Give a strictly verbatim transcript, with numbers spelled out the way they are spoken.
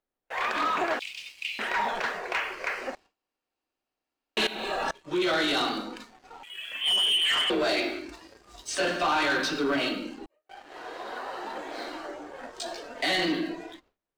We are young. Away. Set fire to the ring. And